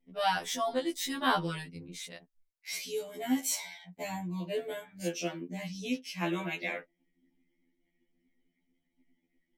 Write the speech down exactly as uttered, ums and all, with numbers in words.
و شامل چه مواردی میشه؟ خیانت در واقع مهدا جان در یک کلام اگر